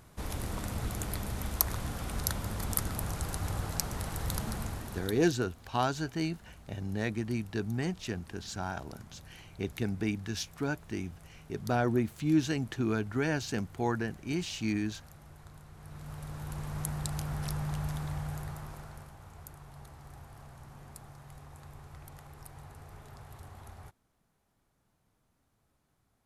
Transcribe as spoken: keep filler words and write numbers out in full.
There is a positive and negative dimension to silence. It can be destructive if by refusing to address important issues.